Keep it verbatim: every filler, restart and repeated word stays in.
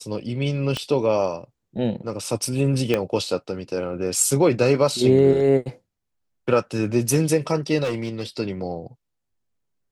その移民の人が、うん。なんか殺人事件を起こしちゃったみたいなので、すごい大バッシングええ食らってて、で、全然関係ない移民の人にも、